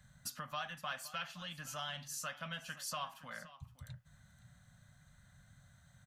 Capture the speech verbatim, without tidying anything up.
is provided by specially designed psychometric software.